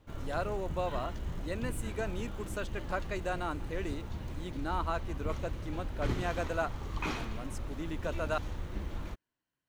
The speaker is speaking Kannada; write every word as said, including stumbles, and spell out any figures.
ಯಾರೋ ಒಬ್ಬವ ಎನ್ ಎಸ್ ಈಗ ನೀರ್ ಕುಡ್ಸಷ್ಟು ಠಕ್ಕ ಇದಾನ ಅಂತ ಹೇಳಿ ಈಗ ನಾ ಹಾಕಿದ್ ರೊಕ್ಕದ ಕಿಮ್ಮತ್ ಕಡಿಮೆ ಆಗದಲ್ಲ. ಮನ್ಸ್ ಕುದಿಲಿಕ್ಕತ್ತದ.